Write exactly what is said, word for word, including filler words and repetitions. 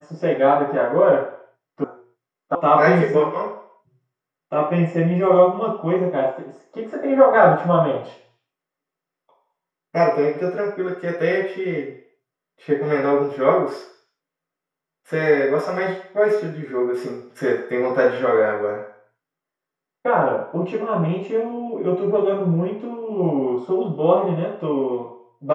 sossegado aqui agora. Tava Ai, que pensando, bom. tava pensando em jogar alguma coisa, cara. O que que você tem jogado ultimamente? Cara, também tô tranquilo aqui até ia te, te recomendar alguns jogos. Você gosta mais de qual estilo de jogo, assim, que você tem vontade de jogar agora? Cara, ultimamente eu, eu tô jogando muito Soulsborne, né? Tô